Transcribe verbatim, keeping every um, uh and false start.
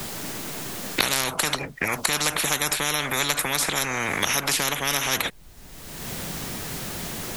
لا لا، هأكد لك هأكد لك في حاجات فعلا بيقول لك في مصر، ما حدش يعرف عنها حاجة.